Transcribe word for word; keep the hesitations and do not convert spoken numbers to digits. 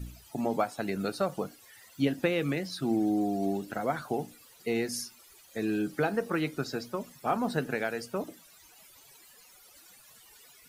cómo va saliendo el software. Y el P M, su trabajo es, el plan de proyecto es esto, vamos a entregar esto,